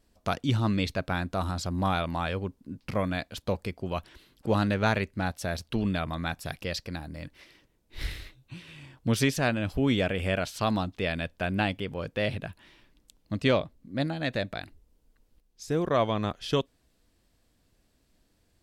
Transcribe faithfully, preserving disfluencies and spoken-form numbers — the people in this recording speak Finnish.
tai ihan mistä päin tahansa maailmaa, joku drone-stokkikuva, kunhan ne värit mätsää ja se tunnelma mätsää keskenään, niin mun sisäinen huijari heräsi saman tien, että näinkin voi tehdä. Mutta joo, mennään eteenpäin. Seuraavana shot.